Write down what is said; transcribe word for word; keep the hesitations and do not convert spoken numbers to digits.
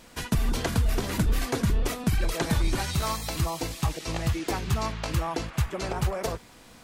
Y aunque me digas no, no, aunque tú me digas no, no, yo me la juego.